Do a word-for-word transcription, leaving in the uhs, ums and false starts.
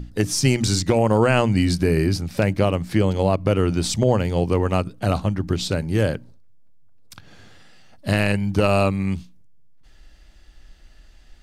it seems, is going around these days, and thank God I'm feeling a lot better this morning, although we're not at one hundred percent yet. And um,